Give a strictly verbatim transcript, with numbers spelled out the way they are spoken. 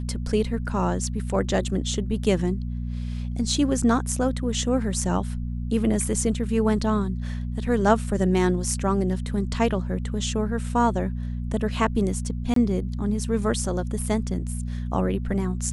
to plead her cause before judgment should be given, and she was not slow to assure herself, even as this interview went on, that her love for the man was strong enough to entitle her to assure her father that her happiness depended on his reversal of the sentence already pronounced.